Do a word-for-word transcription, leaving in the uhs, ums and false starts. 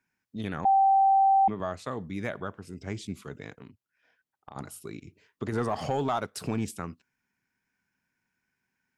you know, of our show, be that representation for them, honestly, because there's a whole lot of twenty something